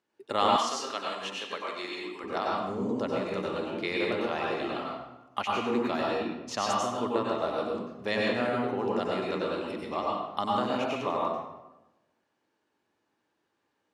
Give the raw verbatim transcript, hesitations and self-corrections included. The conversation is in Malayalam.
റാംസർ കൺവെൻഷന്റെ പട്ടികയിൽ ഉൾപ്പെട്ട മൂന്ന് തണ്ണീർത്തടങ്ങൾ കേരള കായലുകളാണ്. അഷ്ടമുടി കായൽ, ശാസ്താംകോട്ട തടാകം, വേമ്പനാട് കോൾ തണ്ണീർത്തടങ്ങൾ എന്നിവ അന്താരാഷ്ട്ര